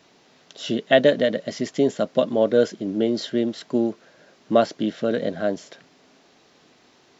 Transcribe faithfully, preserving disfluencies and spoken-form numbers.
she added that the existing support models in mainstream schools must be further enhanced